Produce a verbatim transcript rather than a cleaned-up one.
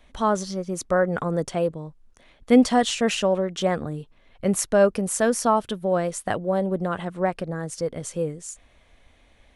deposited his burden on the table, then touched her shoulder gently, and spoke in so soft a voice that one would not have recognized it as his.